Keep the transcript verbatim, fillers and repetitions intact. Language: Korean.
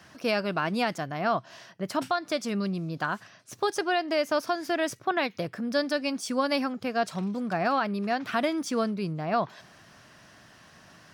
계약을 많이 하잖아요. 네, 첫 번째 질문입니다. 스포츠 브랜드에서 선수를 스폰할 때 금전적인 지원의 형태가 전부인가요? 아니면 다른 지원도 있나요?